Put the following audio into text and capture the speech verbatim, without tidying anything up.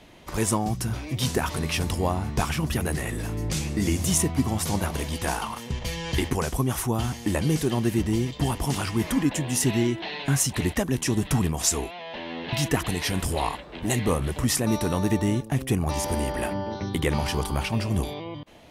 Présente Guitar Connection trois par Jean-Pierre Danel. Les dix-sept plus grands standards de la guitare. Et pour la première fois, la méthode en D V D pour apprendre à jouer tous les tubes du C D, ainsi que les tablatures de tous les morceaux. Guitar Connection trois, l'album plus la méthode en D V D actuellement disponible. Également chez votre marchand de journaux.